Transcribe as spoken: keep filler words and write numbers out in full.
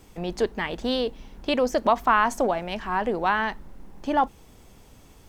มีจุดไหนที่ที่รู้สึกว่าฟ้าสวยไหมคะหรือว่าที่เรา